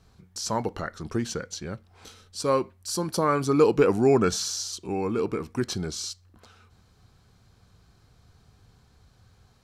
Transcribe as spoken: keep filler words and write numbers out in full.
sample packs and presets, yeah? So sometimes a little bit of rawness or a little bit of grittiness